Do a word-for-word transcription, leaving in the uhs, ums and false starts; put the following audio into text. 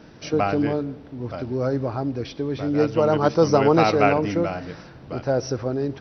شد که ما گفتگوهایی با هم داشته باشیم. یک بارم حتی زمانش اعلام شد. متاسفانه این